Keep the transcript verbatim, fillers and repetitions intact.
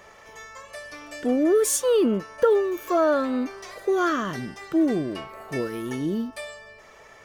不信东风唤不回。